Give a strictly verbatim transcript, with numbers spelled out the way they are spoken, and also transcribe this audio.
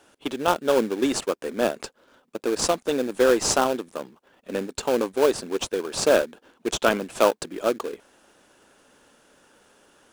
He did not know in the least what they meant, but there was something in the very sound of them, and in the tone of voice in which they were said, which Diamond felt to be ugly.